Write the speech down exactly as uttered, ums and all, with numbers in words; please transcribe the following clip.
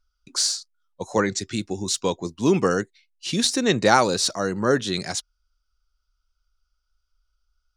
According to people who spoke with Bloomberg, Houston and Dallas are emerging as